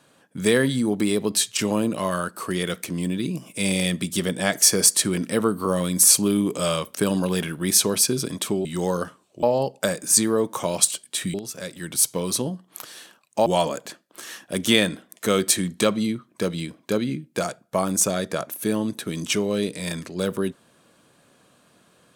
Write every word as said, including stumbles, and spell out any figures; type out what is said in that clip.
There you will be able to join our creative community and be given access to an ever-growing slew of film-related resources and tools, your all at zero cost tools at your disposal. All wallet. Again, go to w w w dot bonsai dot film to enjoy and leverage